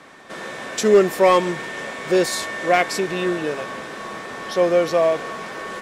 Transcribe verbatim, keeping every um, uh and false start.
to and from this rack C D U unit. So there's a